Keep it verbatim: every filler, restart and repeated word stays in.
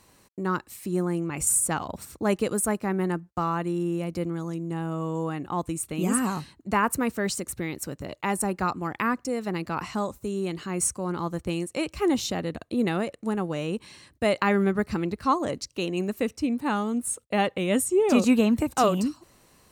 not feeling myself. Like it was like I'm in a body I didn't really know and all these things. Yeah. That's my first experience with it. As I got more active and I got healthy in high school and all the things, it kind of shedded, you know, it went away. But I remember coming to college, gaining the fifteen pounds at A S U. Did you gain fifteen? Oh, t-